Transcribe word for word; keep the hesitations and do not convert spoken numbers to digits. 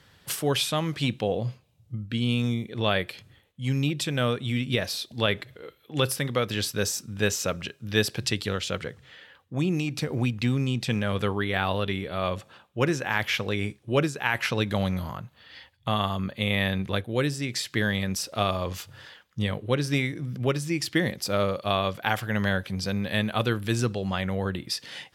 for some people being like, you need to know you, yes. Like let's think about just this, this subject, this particular subject. We need to, we do need to know the reality of what is actually, what is actually going on. Um, and like, what is the experience of, you know, what is the, what is the experience of, of African Americans and, and other visible minorities